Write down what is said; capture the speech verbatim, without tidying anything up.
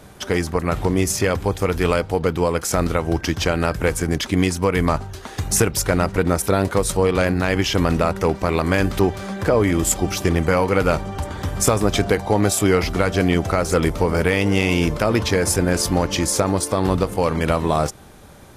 Izborna komisija potvrdila je pobedu Aleksandra Vučića na predsjedničkim izborima. Srpska napredna stranka osvojila je najviše mandata u parlamentu, kao i u Skupštini Beograda. Saznaćete kome su još građani ukazali poverenje i da li će S N S moći samostalno da formira vlast.